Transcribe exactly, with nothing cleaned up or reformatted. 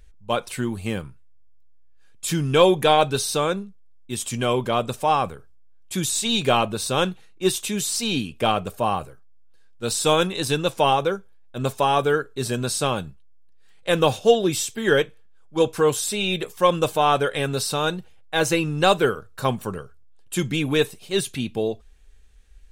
but through him. To know God the Son is to know God the Father. To see God the Son is to see God the Father. The Son is in the Father, and the Father is in the Son. And the Holy Spirit will proceed from the Father and the Son as another Comforter to be with his people